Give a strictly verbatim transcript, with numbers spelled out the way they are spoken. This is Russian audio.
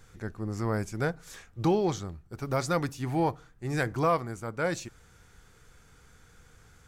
как вы называете, да, должен, это должна быть его, я не знаю, главная задача.